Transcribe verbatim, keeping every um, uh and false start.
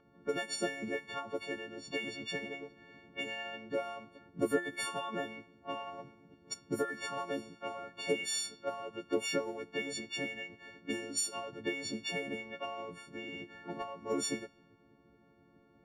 The next step to get complicated is daisy chaining, and um, the very common, um, the very common uh, case uh, that they'll show with daisy chaining is uh, the daisy chaining of the uh, Mosey